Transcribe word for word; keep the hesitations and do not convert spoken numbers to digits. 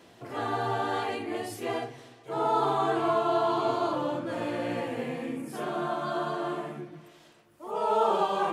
Kindness yet darling sign, for